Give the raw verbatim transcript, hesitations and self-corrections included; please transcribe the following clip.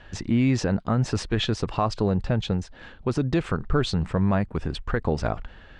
His ease and unsuspicious of hostile intentions was a different person from Mike with his prickles out.